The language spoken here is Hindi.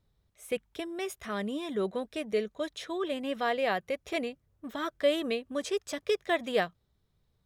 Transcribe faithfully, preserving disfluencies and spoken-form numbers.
सिक्किम में स्थानीय लोगों के दिल को छू लेने वाले आतिथ्य ने वाकई में मुझे चकित कर दिया।